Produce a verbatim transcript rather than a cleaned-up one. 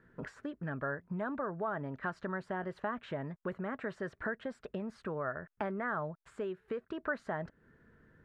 Sleep Number, number one in customer satisfaction with mattresses purchased in-store. And now, save fifty percent